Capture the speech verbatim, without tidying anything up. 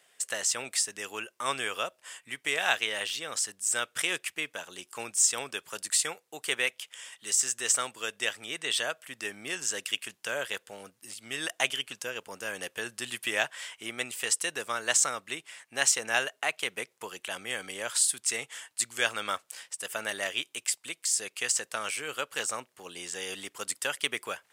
manifestation qui se déroule en Europe, l'U P A a réagi en se disant préoccupé par les conditions de production au Québec. Le six décembre dernier, déjà, plus de mille agriculteurs, répond... mille agriculteurs répondaient à un appel de l'U P A et manifestaient devant l'Assemblée nationale à Québec pour réclamer un meilleur soutien du gouvernement. Stéphane Allary explique ce que cet enjeu représente pour les, les producteurs québécois.